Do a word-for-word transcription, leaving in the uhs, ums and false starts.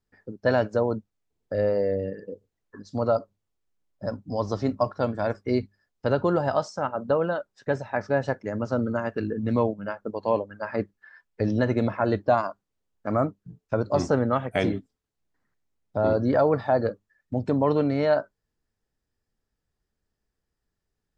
فبالتالي هتزود آه، اسمه ده آه، موظفين اكتر، مش عارف ايه. فده كله هيأثر على الدوله في كذا حاجه، في كذا شكل. يعني مثلا من ناحيه النمو، من ناحيه البطاله، من ناحيه الناتج المحلي بتاعها. تمام. مم. فبتأثر من نواحي حلو. كتير. مم. فدي اول حاجه. ممكن برضو ان هي